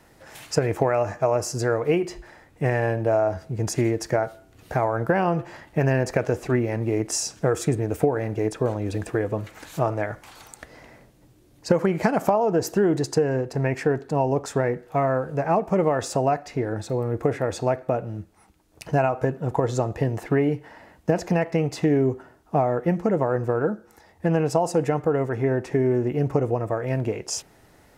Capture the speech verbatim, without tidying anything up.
seventy-four L S zero eight, and uh, you can see it's got power and ground, and then it's got the three AND gates, or excuse me, the four AND gates. We're only using three of them on there. So if we kind of follow this through just to, to make sure it all looks right, our the output of our select here, so when we push our select button, that output of course is on pin three. That's connecting to our input of our inverter, and then it's also jumpered over here to the input of one of our AND gates.